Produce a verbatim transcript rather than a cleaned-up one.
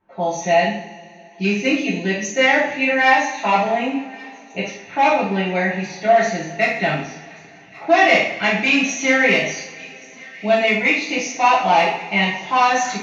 Cole said. Do you think he lives there? Peter asked, hobbling. It's probably where he stores his victims. Quit it! I'm being serious. When they reached a spotlight and paused to